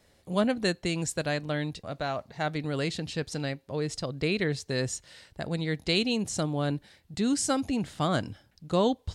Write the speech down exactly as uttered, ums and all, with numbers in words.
One of the things that I learned about having relationships, and I always tell daters this, that when you're dating someone, do something fun. Go